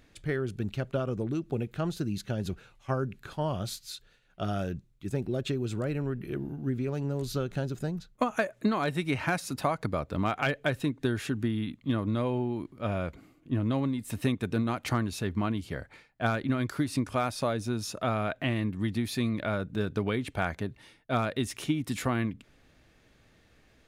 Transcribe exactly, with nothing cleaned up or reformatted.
Taxpayer has been kept out of the loop when it comes to these kinds of hard costs. Uh, do you think Lecce was right in re revealing those uh, kinds of things? Well, I, no, I think he has to talk about them. I, I, I think there should be, you know, no, uh, you know, no one needs to think that they're not trying to save money here. Uh, you know, increasing class sizes uh, and reducing uh, the the wage packet uh, is key to try and